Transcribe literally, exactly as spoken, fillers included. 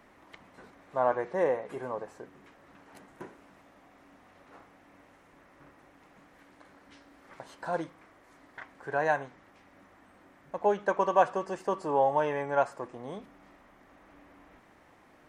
並べているのです。光、暗闇、こういった言葉一つ一つを思い巡らすときに、